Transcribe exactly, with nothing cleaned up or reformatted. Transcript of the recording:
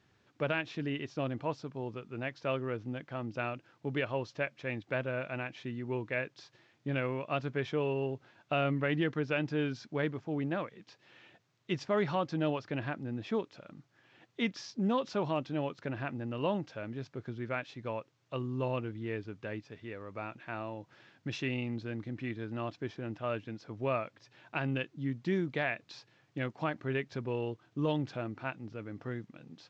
But actually, it's not impossible that the next algorithm that comes out will be a whole step change better. And actually, you will get, you know, artificial um, radio presenters way before we know it. It's very hard to know what's going to happen in the short term. It's not so hard to know what's going to happen in the long term, just because we've actually got a lot of years of data here about how machines and computers and artificial intelligence have worked, and that you do get, you know, quite predictable long-term patterns of improvement.